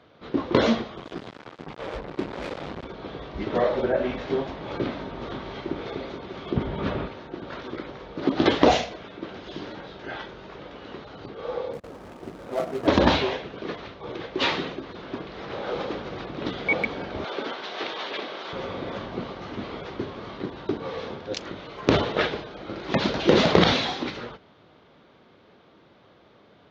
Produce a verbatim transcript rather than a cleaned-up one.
You brought where that needs to go?